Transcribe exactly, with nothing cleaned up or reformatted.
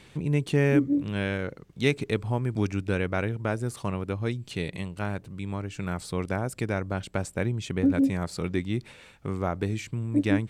اینه که یک ابهامی وجود داره برای بعضی از خانواده هایی که انقدر بیمارشون افسرده است که در بخش بستری میشه به علت این افسردگی و بهش میگن